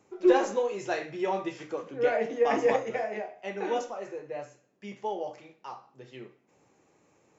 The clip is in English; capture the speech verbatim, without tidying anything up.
just know it's like beyond difficult to get right, yeah, past yeah, water. Yeah, yeah. And the worst part is that there's people walking up the hill.